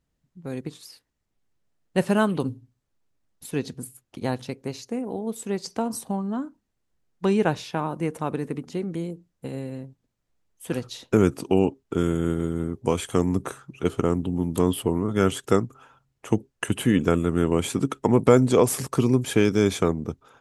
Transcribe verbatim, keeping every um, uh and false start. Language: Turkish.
Böyle bir referandum sürecimiz gerçekleşti. O süreçten sonra bayır aşağı diye tabir edebileceğim bir e, süreç. Evet, o e, başkanlık referandumundan sonra gerçekten çok kötü ilerlemeye başladık. Ama bence asıl kırılım şeyde yaşandı.